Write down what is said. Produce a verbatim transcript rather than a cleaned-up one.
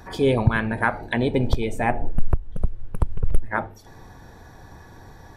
K ของมันนะครับอันนี้เป็น เค แซด นะครับ